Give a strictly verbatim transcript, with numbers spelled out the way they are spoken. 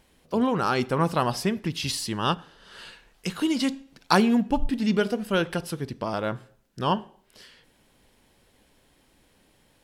Hollow Knight ha una trama semplicissima e quindi cioè, hai un po' più di libertà per fare il cazzo che ti pare, no?